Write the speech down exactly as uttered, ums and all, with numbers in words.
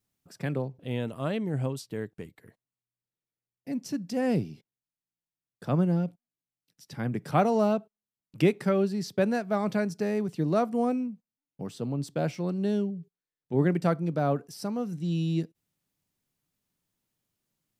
Alex Kendall. And I am your host, Derek Baker. And today, coming up, it's time to cuddle up, get cozy, spend that Valentine's Day with your loved one or someone special and new. But we're going to be talking about some of the